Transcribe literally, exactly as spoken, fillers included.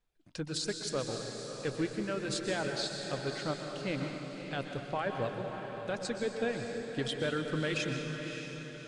To the sixth level, if we can know the status of the Trump king at the five level, that's a good thing. Gives better information.